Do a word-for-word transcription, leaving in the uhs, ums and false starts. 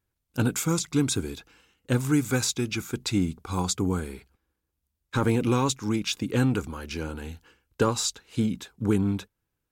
and at first glimpse of it, every vestige of fatigue passed away. Having at last reached the end of my journey, dust, heat, wind,